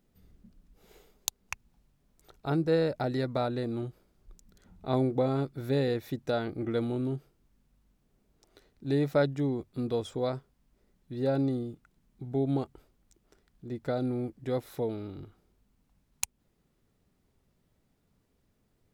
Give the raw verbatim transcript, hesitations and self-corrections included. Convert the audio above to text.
Ande aliya balenu ahungba ve fita nglemunu lefaju ndosuwa viani boma likanu jufon